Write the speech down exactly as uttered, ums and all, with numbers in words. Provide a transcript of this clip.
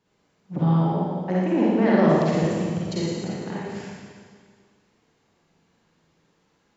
Wow, I think I've met a lot of interesting teachers in my life.